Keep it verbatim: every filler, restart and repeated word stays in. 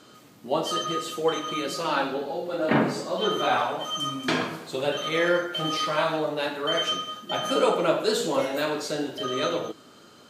Once it hits forty P S I, we'll open up this other valve so that air can travel in that direction. I could open up this one and that would send it to the other one.